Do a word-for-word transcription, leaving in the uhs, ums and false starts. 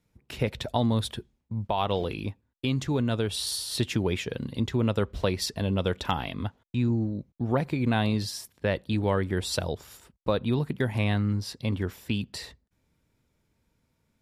kicked almost bodily into another situation, into another place and another time. You recognize that you are yourself, but you look at your hands and your feet,